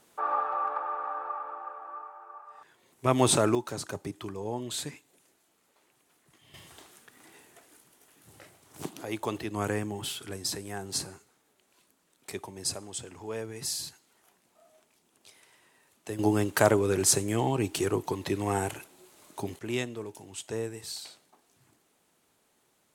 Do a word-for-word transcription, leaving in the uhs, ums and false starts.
Vamos a Lucas capítulo once. Ahí continuaremos la enseñanza que comenzamos el jueves. Tengo un encargo del Señor y quiero continuar cumpliéndolo con ustedes.